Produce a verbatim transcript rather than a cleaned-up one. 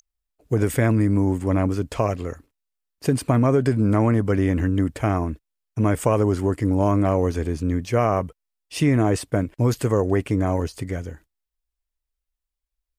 where the family moved when I was a toddler. Since my mother didn't know anybody in her new town, and my father was working long hours at his new job, she and I spent most of our waking hours together.